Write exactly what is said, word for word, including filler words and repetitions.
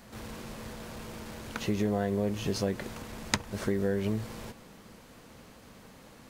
Choose your language, just like the free version.